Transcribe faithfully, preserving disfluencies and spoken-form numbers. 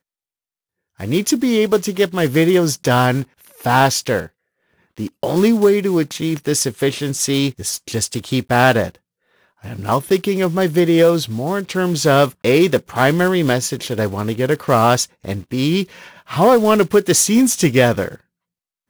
I need to be able to get my videos done faster. The only way to achieve this efficiency is just to keep at it. I am now thinking of my videos more in terms of A, the primary message that I want to get across, and B, how I want to put the scenes together.